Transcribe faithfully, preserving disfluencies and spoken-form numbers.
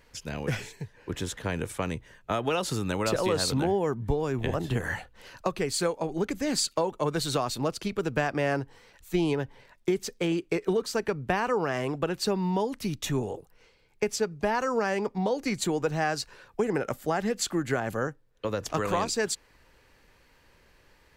now, which, which is kind of funny. Uh, what else is in there? What else Tell do you have in there? Tell us more, Boy yes. Wonder. Okay, so oh, look at this. Oh, oh, this is awesome. Let's keep with the Batman theme. It's a. It looks like a Batarang, but it's a multi-tool. It's a Batarang multi-tool that has, wait a minute, a flathead screwdriver. Oh, that's brilliant. A crosshead